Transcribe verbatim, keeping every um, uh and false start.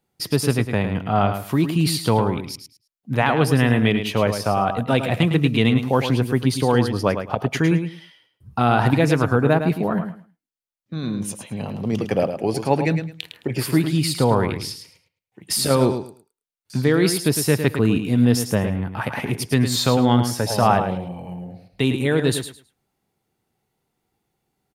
specific thing, uh, Freaky Stories. That was an animated show I saw. It, like I think the beginning portions of Freaky Stories was like puppetry. Uh, have you guys ever heard of that before? Hmm. So hang on, let me look it up. What was it called again? Freaky, Freaky Stories. So very specifically in this thing, I, it's been so long since I saw it. They'd air this